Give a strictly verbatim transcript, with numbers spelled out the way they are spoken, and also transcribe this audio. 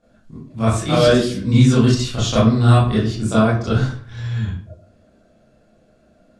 Was ich, Aber ich nie so richtig verstanden habe, ehrlich gesagt,